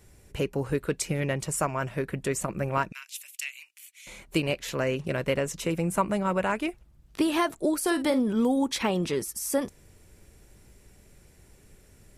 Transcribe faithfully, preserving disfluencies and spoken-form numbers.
people who could turn into someone who could do something like March fifteenth, then actually, you know, that is achieving something, I would argue. There have also been law changes since